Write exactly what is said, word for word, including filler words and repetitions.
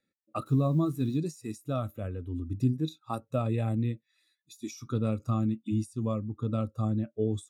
akıl almaz derecede sesli harflerle dolu bir dildir. Hatta yani işte şu kadar tane i'si var, bu kadar tane o'su